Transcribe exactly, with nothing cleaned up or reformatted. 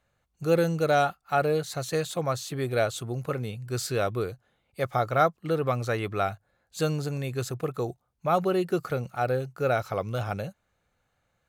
गोरों-गोरा आरो सासे समाज सिबिग्रा सुबुंफोरनि गोसोआबो एफाग्राब लोरबां जायोब्ला जों जोंनि गोसोफोरखौ माबोरै गोख्रों आरो गोरा खालामनो हानो?